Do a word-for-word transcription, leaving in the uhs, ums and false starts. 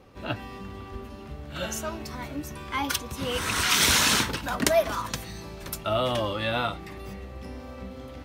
Sometimes I have to take the lid off. Oh, yeah.